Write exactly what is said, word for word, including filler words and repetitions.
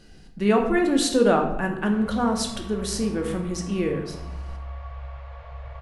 The operator stood up and unclasped the receiver from his ears.